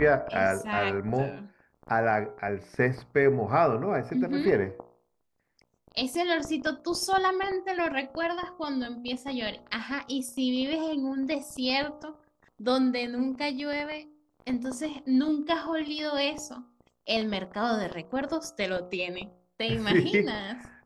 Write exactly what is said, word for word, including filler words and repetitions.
al, al, Exacto. mo- a la- al césped mojado, ¿no? ¿A ese te Ujú. refieres? Ese olorcito tú solamente lo recuerdas cuando empieza a llover. Ajá, y si vives en un desierto donde nunca llueve, entonces nunca has olido eso. El mercado de recuerdos te lo tiene. ¿Te Sí, imaginas?